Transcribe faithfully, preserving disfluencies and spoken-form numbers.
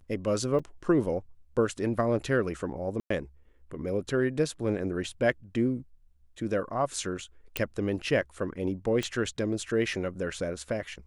A buzz of approval burst involuntarily from all the men, but military discipline and the respect due to their officers kept them in check from any boisterous demonstration of their satisfaction.